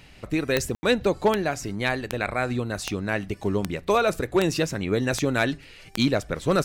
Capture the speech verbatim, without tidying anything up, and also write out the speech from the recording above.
A partir de este momento con la señal de la Radio Nacional de Colombia. Todas las frecuencias a nivel nacional y las personas